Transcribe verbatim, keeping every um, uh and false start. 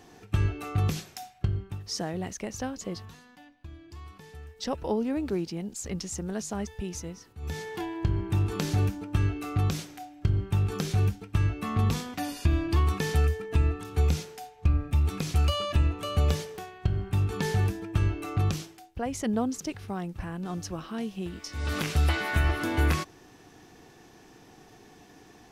So let's get started. Chop all your ingredients into similar sized pieces. Place a non-stick frying pan onto a high heat.